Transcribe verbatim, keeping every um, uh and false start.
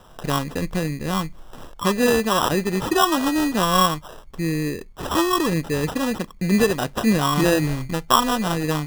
그런 센터인데요. 거기서 아이들이 실험을 하면서 그, 항으로 이제 실험에서 문제를 맞추면, 네. 뭐, 바나나 이런